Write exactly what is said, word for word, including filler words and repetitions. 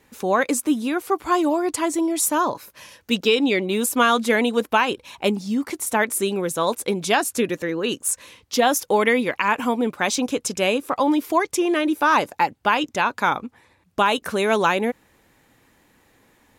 Four is the year for prioritizing yourself. Begin your new smile journey with Byte, and you could start seeing results in just two to three weeks. Just order your at-home impression kit today for only fourteen ninety-five at byte dot com. Byte Clear Aligner.